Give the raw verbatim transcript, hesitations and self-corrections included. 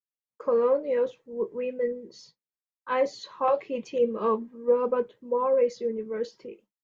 Colonials women's ice hockey team of Robert Morris University.